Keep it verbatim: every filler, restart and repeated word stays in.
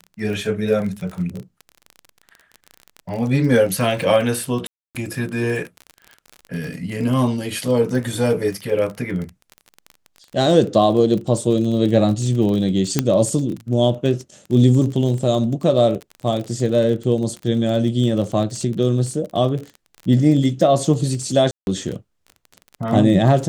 yarışabilen bir takımdı. Ama bilmiyorum, sanki Arne Slot getirdiği e, yeni anlayışlar da güzel bir etki yarattı gibi. Yani evet, daha böyle pas oyununu ve garantici bir oyuna geçti de asıl muhabbet bu Liverpool'un falan bu kadar farklı şeyler yapıyor olması, Premier Lig'in ya da farklı şekilde örmesi abi, bildiğin ligde astrofizikçiler çalışıyor. Ha. Hani her